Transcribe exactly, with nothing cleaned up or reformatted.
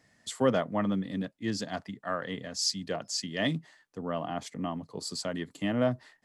for that. One of them in, is at the R A S C dot C A, the Royal Astronomical Society of Canada.